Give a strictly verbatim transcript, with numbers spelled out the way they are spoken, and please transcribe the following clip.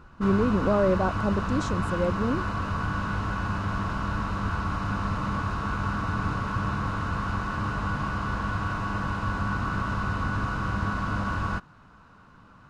You needn't worry about competition, said Edwin.